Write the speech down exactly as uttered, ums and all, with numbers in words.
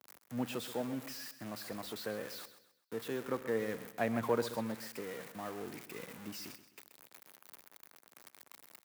muchos cómics en los que no sucede eso. De hecho, yo creo que hay mejores cómics que Marvel y que D C.